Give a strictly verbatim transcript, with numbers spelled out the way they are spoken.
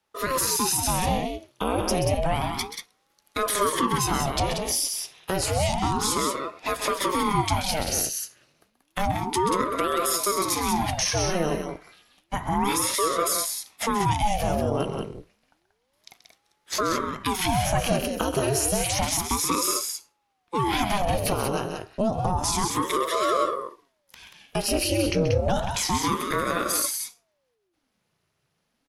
Today, our data brand and working with our data as we also have working with our data. And the rest of the time true, but restless for everyone. For if you forgive others their trespasses, your heavenly Father will also forgive you. But if you do not forgive us,